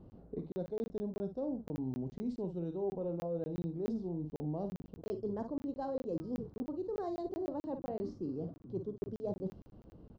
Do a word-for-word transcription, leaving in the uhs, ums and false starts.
Es que las calles están en buen estado, son muchísimos, sobre todo para el lado de la línea inglesa, son, son más... El, el más complicado es de allí, un poquito más allá antes de bajar para el Silla, que tú te pillas de